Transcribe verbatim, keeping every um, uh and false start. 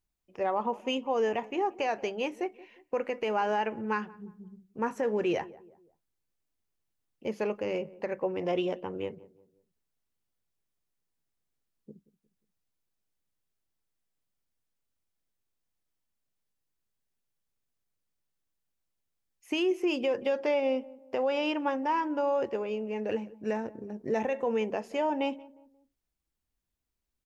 trabajo fijo o de horas fijas, quédate en ese porque te va a dar más, más seguridad. Eso es lo que te recomendaría también. Sí, sí, yo, yo te, te voy a ir mandando, te voy a ir enviando las, las las- las recomendaciones.